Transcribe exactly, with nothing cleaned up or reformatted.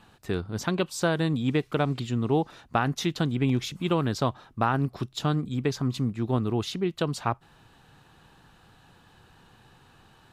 삼겹살은 이백 그램 기준으로 만 칠천이백육십일 원에서 만 구천이백삼십육 원으로 십일 점 사 퍼센트